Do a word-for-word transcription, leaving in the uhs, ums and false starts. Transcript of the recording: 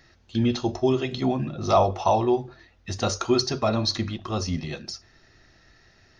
Die Metropolregion São Paulo ist das größte Ballungsgebiet Brasiliens.